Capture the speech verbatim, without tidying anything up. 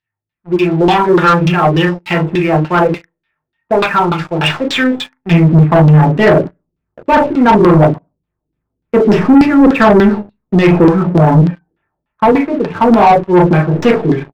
The longer version of this head to the athletic dot com slash pictures, and you can find it out there. Question number one. If the Hoosier returns make the reform, how do you get the come off will affect the Sixers?